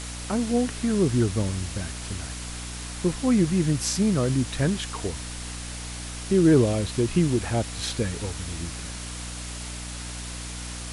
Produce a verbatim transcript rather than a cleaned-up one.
I won't hear of your going back tonight, before you've even seen our new tennis court. He realized that he would have to stay over the weekend.